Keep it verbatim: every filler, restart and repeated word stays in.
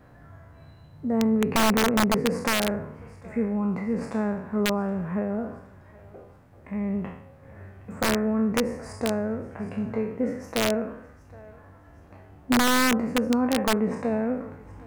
Then we can do in this style. If you want this style, royal hair, and if I want this style, I can take this style. No, this is not a gold style.